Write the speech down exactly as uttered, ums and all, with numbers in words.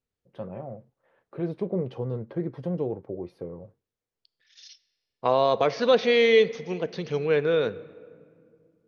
잖아요. 그래서 조금 저는 되게 부정적으로 보고 있어요. 아, 말씀하신 부분 같은 경우에는